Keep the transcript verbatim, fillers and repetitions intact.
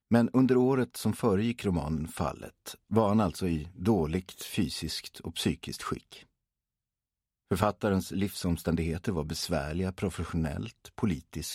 Men under året som föregick romanen Fallet var han alltså i dåligt fysiskt och psykiskt skick. Författarens livsomständigheter var besvärliga professionellt, politiskt